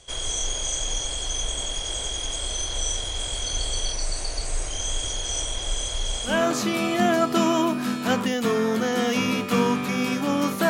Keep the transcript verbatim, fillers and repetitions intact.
足跡果てのない時を